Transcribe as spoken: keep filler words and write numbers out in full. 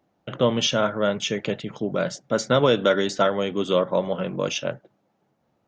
اقدام شهروند شرکتی خوب است، پس نباید برای سرمایه‌گذارها مهم باشد.